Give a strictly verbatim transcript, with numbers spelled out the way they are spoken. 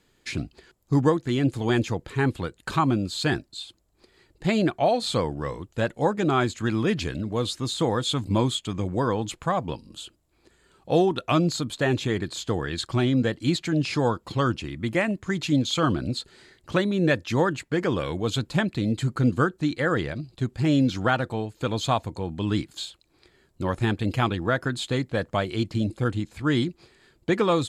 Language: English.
who wrote the influential pamphlet Common Sense. Paine also wrote that organized religion was the source of most of the world's problems. Old unsubstantiated stories claim that Eastern Shore clergy began preaching sermons claiming that George Bigelow was attempting to convert the area to Paine's radical philosophical beliefs. Northampton County records state that by eighteen thirty-three, Bigelow's